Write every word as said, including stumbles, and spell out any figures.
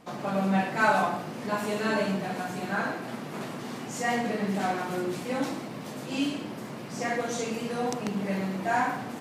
con los mercados nacionales e internacionales, se ha incrementado la producción y se ha conseguido incrementar